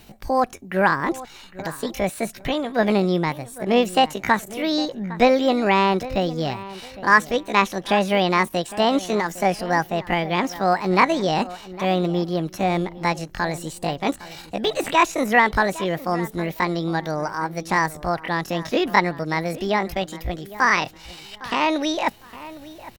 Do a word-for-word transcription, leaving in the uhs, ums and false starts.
Port grant that will seek to assist pregnant women and new mothers. The move set to cost three billion rand per year. Last week, the National Treasury announced the extension of social welfare programs for another year during the medium-term budget policy statement. There have been discussions around policy reforms and the refunding model of the child support grant to include vulnerable mothers beyond twenty twenty-five. Can we afford